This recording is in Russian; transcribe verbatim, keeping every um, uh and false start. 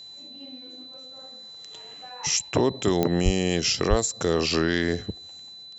что ты умеешь расскажи